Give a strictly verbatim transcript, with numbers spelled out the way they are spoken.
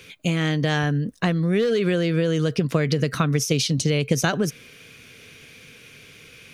And um, I'm really, really, really looking forward to the conversation today, because that was